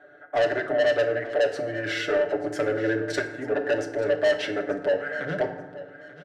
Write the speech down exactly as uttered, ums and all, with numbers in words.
Agri Komora daňových poradců již, pokud se nemýlím, třetím rokem spolu natáčíme tento pod...